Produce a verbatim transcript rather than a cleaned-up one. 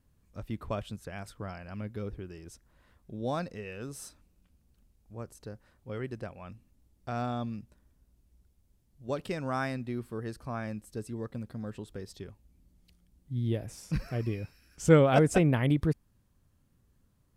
a few questions to ask Ryan. I'm going to go through these. One is, what's to, well, I already did that one. Um, what can Ryan do for his clients? Does he work in the commercial space too? Yes, I do. So I would say ninety percent